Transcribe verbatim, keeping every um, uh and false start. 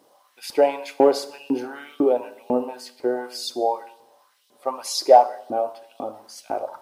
The strange horseman drew an enormous curved sword from a scabbard mounted on his saddle.